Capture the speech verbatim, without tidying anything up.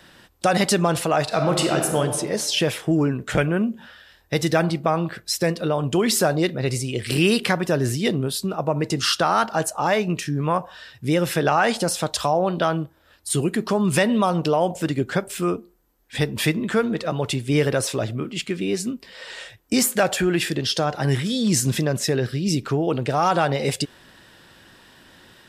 Dann hätte man vielleicht Amotti als neuen C S-Chef holen können, hätte dann die Bank standalone durchsaniert, man hätte sie rekapitalisieren müssen, aber mit dem Staat als Eigentümer wäre vielleicht das Vertrauen dann zurückgekommen, wenn man glaubwürdige Köpfe hätten finden können. Mit Amotti wäre das vielleicht möglich gewesen. Ist natürlich für den Staat ein riesen finanzielles Risiko und gerade eine F D